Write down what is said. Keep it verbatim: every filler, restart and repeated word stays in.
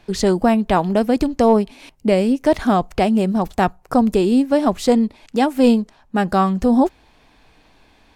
thực sự quan trọng đối với chúng tôi để kết hợp trải nghiệm học tập không chỉ với học sinh, giáo viên mà còn thu hút